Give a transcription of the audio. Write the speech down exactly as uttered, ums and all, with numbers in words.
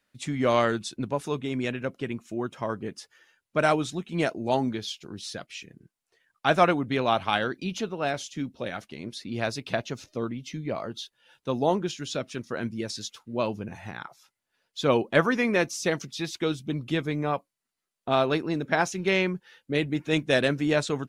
two yards. In the Buffalo game, he ended up getting four targets. But I was looking at longest reception. I thought it would be a lot higher. Each of the last two playoff games, he has a catch of thirty-two yards. The longest reception for M V S is twelve and a half. So everything that San Francisco's been giving up uh, lately in the passing game made me think that M V S over